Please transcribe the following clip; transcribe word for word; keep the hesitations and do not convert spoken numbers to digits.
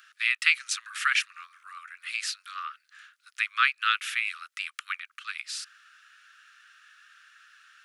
They had taken some refreshment on the road and hastened on, that they might not fail at the appointed place.